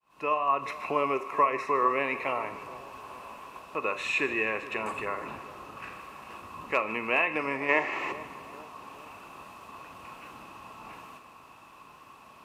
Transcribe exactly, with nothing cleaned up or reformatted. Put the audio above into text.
Dodge, Plymouth, Chrysler of any kind. What a shitty ass junkyard. Got a new Magnum in here.